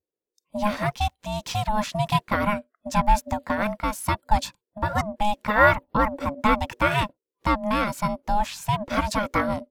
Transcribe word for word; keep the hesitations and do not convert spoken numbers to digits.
यहाँ की तीखी रोशनी के कारण जब इस दुकान का सब कुछ बहुत बेकार और भद्दा दिखता है तब मैं असंतोष से भर जाता हूँ।